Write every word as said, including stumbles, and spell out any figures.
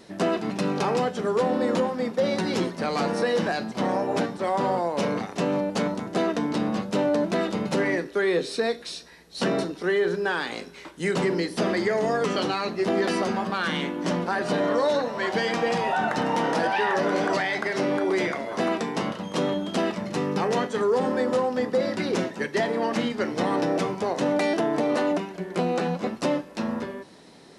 I want you to roll me, roll me, baby, till I say that's all, that's all. Three and three is six, six and three is nine. You give me some of yours and I'll give you some of mine. I said, roll me, baby, like your old wagon wheel. I want you to roll me, roll me, baby, your daddy won't even want no more.